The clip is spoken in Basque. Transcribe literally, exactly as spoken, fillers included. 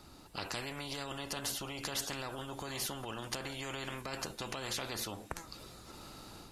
Akademia honetan zuri ikasten lagunduko dizun boluntariororen bat topa dezakezu.